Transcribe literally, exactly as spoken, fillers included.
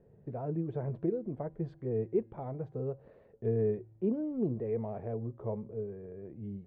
sit eget liv, så han spillede den faktisk øh, et par andre steder, øh, inden Mine Damer og Herrer udkom øh, i,